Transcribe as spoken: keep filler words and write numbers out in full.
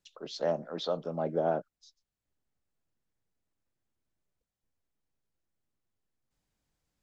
percent or something like that.